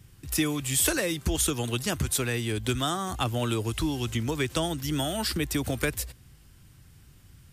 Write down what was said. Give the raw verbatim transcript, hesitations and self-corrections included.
Météo du soleil pour ce vendredi, un peu de soleil demain avant le retour du mauvais temps dimanche. Météo complète